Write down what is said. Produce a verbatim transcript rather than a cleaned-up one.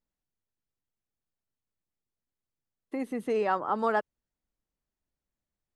Sí, sí, sí, am- amor.